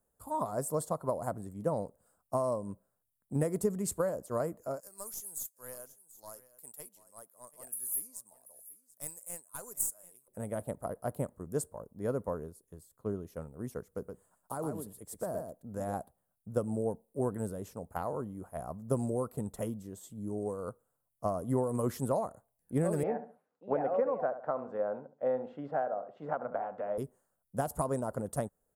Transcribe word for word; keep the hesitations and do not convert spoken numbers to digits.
Cause, let's talk about what happens if you don't. Um, negativity spreads, right? Uh, emotions spread like contagion, like on, on a disease model. And and I would say, and again, I can't I can't prove this part. The other part is is clearly shown in the research. But but I would, I would expect that the more organizational power you have, the more contagious your uh, your emotions are. You know oh, what I mean? Yeah. When yeah, the kennel oh, tech yeah. comes in and she's had a she's having a bad day, that's probably not going to tank